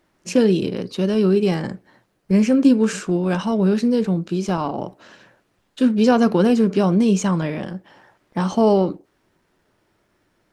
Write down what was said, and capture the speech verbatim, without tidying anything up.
这里觉得有一点人生地不熟，然后我又是那种比较，就是比较在国内就是比较内向的人，然后